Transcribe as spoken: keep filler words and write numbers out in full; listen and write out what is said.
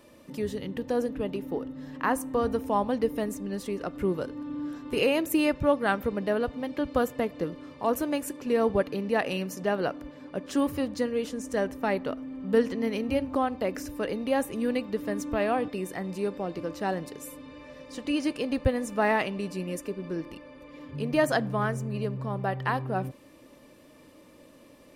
in two thousand twenty-four, as per the formal Defense Ministry's approval. The A M C A program, from a developmental perspective, also makes it clear what India aims to develop: a true fifth-generation stealth fighter, built in an Indian context for India's unique defense priorities and geopolitical challenges. Strategic independence via indigenous capability. India's advanced medium combat aircraft